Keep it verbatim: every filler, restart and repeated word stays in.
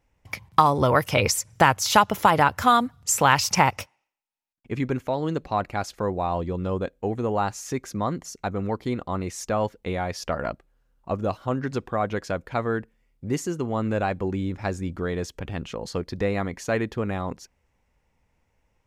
all lowercase. That's shopify.com slash tech. If you've been following the podcast for a while, you'll know that over the last six months, I've been working on a stealth A I startup. Of the hundreds of projects I've covered, this is the one that I believe has the greatest potential. So today I'm excited to announce